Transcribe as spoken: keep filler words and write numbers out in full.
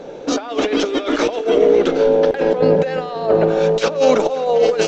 Out into the cold, and from then on, Toad Hall was